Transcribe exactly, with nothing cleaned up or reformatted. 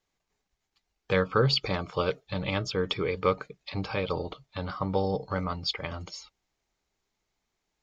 Their first pamphlet, in answer to a book entitled An Humble Remonstrance.